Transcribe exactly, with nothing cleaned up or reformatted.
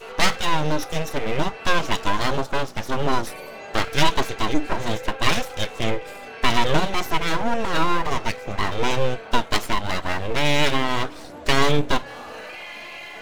faltan unos quince minutos, recordamos todos que somos patriotas y católicos de nuestro país, es decir, para no nos será una hora de juramento, pasar la bandera, canto,